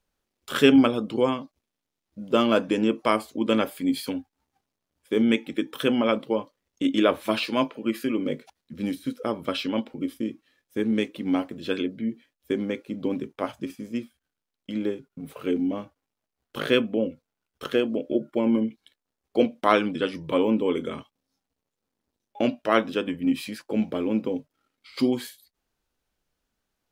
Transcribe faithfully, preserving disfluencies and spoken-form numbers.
très maladroit dans la dernière passe ou dans la finition. C'est un mec qui était très maladroit et il a vachement progressé, le mec. Vinicius a vachement progressé. C'est un mec qui marque déjà les buts. C'est un mec qui donne des passes décisives. Il est vraiment très bon. Très bon au point même qu'on parle déjà du ballon d'or, les gars. On parle déjà de Vinicius comme ballon d'or. Chose